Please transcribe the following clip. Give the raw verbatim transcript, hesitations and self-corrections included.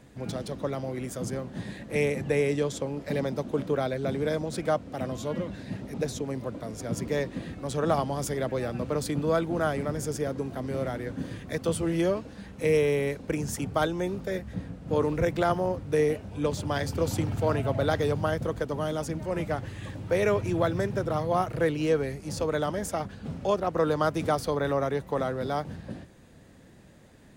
Muchachos con la movilización eh, de ellos son elementos culturales. La libre de música para nosotros es de suma importancia, así que nosotros la vamos a seguir apoyando, pero sin duda alguna hay una necesidad de un cambio de horario. Esto surgió eh, principalmente por un reclamo de los maestros sinfónicos, ¿verdad? Aquellos maestros que tocan en la sinfónica, pero igualmente trajo a relieve y sobre la mesa otra problemática sobre el horario escolar, ¿verdad?